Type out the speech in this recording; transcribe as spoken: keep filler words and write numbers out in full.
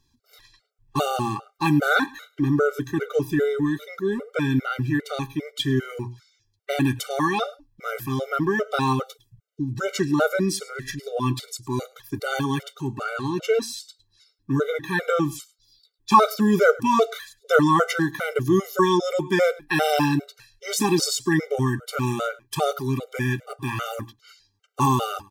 Um, I'm Matt, member of the Critical Theory Working Group, and I'm here talking to Anna Tara, my fellow member, about Richard Levin's and Richard Lewontin's book, The Dialectical Biologist. And we're going to kind of talk through their book, their larger kind of oeuvre a little bit, and use that as a springboard to uh, talk a little bit about uh,